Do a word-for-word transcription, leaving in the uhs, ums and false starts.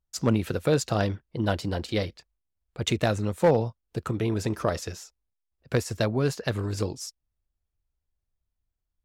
money for the first time in nineteen ninety-eight. By two thousand four, the company was in crisis. They posted their worst ever results.